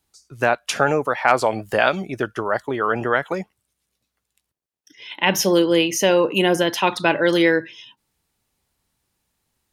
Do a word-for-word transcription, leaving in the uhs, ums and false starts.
that turnover has on them, either directly or indirectly? Absolutely. So, you know, as I talked about earlier,